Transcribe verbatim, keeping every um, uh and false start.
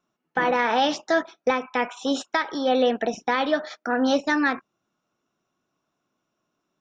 Para esto, la taxista y el empresario comienzan a